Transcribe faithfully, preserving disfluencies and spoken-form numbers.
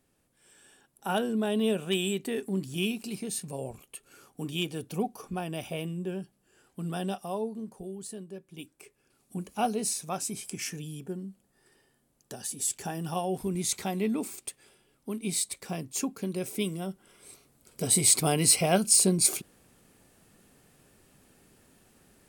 All meine Rede und jegliches Wort und jeder Druck meiner Hände und meiner Augen kosender Blick und alles, was ich geschrieben, das ist kein Hauch und ist keine Luft und ist kein Zucken der Finger, das ist meines Herzens